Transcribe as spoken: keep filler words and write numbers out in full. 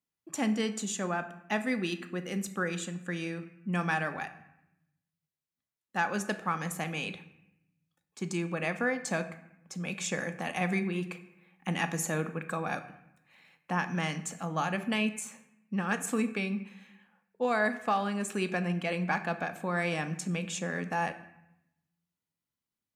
intended to show up every week with inspiration for you no matter what. That was the promise I made, to do whatever it took to make sure that every week an episode would go out. That meant a lot of nights not sleeping or falling asleep and then getting back up at four a.m. to make sure that